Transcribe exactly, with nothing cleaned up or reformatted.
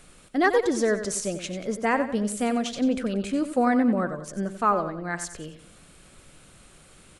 Another deserved distinction is that of being sandwiched in between two foreign immortals in the following recipe.